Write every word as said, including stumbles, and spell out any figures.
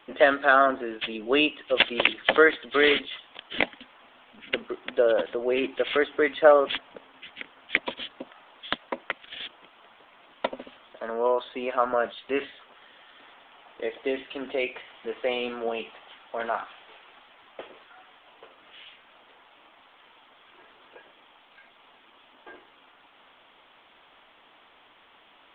And ten pounds is the weight of the first bridge. The the the weight the first bridge held. And we'll see how much this, if this can take the same weight or not.